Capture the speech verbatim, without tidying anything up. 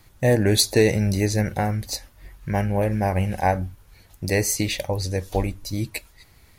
Er löste in diesem Amt Manuel Marin ab, der sich aus der Politik